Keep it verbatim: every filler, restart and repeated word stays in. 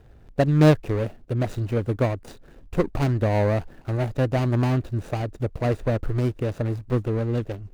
Then Mercury, the messenger of the gods, took Pandora and led her down the mountainside to the place where Prometheus and his brother were living.